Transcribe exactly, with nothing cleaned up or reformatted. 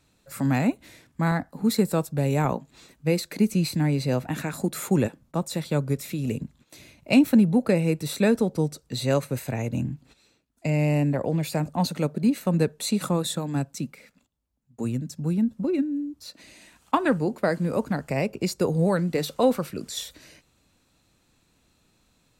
voor mij. Maar hoe zit dat bij jou? Wees kritisch naar jezelf en ga goed voelen. Wat zegt jouw gut feeling? Een van die boeken heet De Sleutel tot Zelfbevrijding. En daaronder staat een encyclopedie van de psychosomatiek. Boeiend, boeiend, boeiend. Ander boek waar ik nu ook naar kijk is De Hoorn des Overvloeds.